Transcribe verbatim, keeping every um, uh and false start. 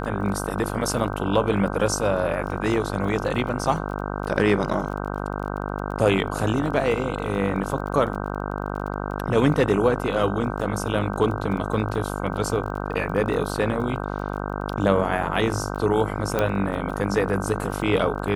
كان مستهدفها مثلا طلاب المدرسة إعدادية وثانوية تقريبا، صح؟ تقريبا اه. طيب خلينا بقى ايه إيه، نفكر. لو انت دلوقتي او انت مثلا كنت ما كنت في مدرسة اعدادي او ثانوي، لو عايز تروح مثلا مكان زي ده تذاكر فيه او كده